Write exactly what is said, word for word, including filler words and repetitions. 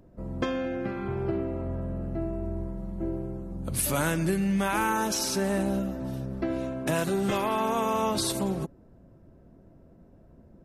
I'm finding myself at a loss for